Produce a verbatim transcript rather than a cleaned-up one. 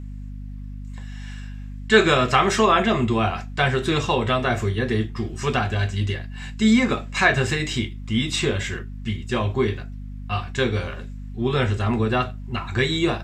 这个咱们说完这么多呀，但是最后张大夫也得嘱咐大家几点。第一个 P E T C T 的确是比较贵的啊，这个无论是咱们国家哪个医院